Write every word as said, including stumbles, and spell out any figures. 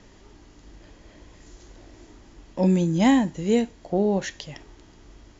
у меня две кошки